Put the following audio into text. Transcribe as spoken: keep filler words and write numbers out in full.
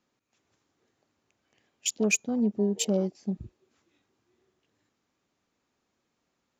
что что не получается